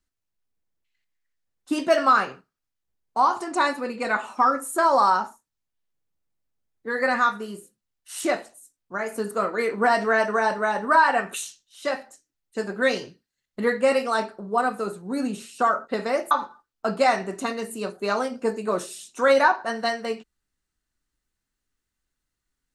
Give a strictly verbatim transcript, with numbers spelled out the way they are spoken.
Keep in mind, oftentimes when you get a hard sell-off, you're going to have these shifts, right? So it's going red, red, red, red, red, red, and psh, shift to the green. And you're getting like one of those really sharp pivots. Again, the tendency of failing because they go straight up and then they